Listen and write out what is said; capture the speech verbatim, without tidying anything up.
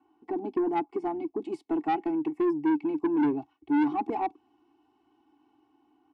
करने के बाद आपके सामने कुछ इस प्रकार का इंटरफेस देखने को मिलेगा। तो यहाँ पे आप